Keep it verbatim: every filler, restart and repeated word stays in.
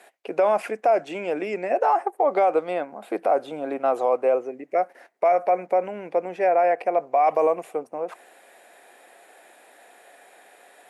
que dá uma fritadinha ali, né? Dá uma refogada mesmo, uma fritadinha ali nas rodelas ali, pra, pra, pra, pra, não, pra não gerar aquela baba lá no frango, senão vai